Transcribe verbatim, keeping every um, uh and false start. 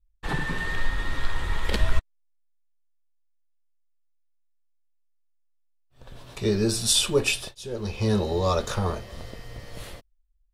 Okay, this is switched. Certainly handle a lot of current.